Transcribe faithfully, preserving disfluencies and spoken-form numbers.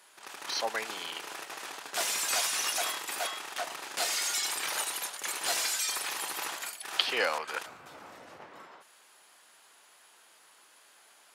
so many killed.